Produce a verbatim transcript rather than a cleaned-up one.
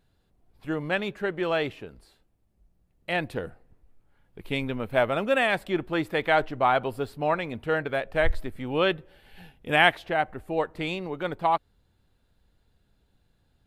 through many tribulations, enter the kingdom of heaven. I'm going to ask you to please take out your Bibles this morning and turn to that text, if you would, in Acts chapter fourteen. We're going to talk